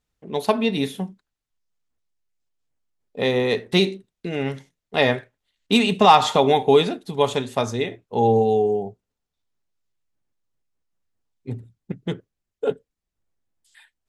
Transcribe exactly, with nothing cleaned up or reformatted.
Não sabia disso. É, tem, hum, é. E, e plástica, alguma coisa que tu gostaria de fazer? Ou.